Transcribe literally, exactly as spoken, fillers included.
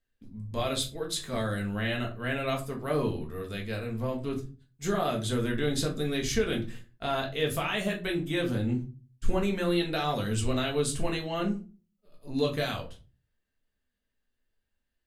bought a sports car and ran ran it off the road, or they got involved with drugs, or they're doing something they shouldn't. Uh, if I had been given twenty million dollars when I was twenty-one, look out.